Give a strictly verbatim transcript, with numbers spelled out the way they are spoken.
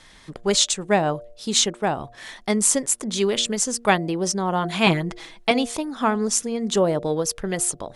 wished to row, he should row, and since the Jewish Missus Grundy was not on hand, anything harmlessly enjoyable was permissible.